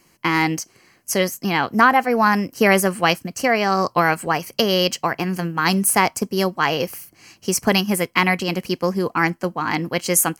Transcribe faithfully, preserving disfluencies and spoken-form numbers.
And so, you know, not everyone here is of wife material or of wife age or in the mindset to be a wife. He's putting his energy into people who aren't the one, which is something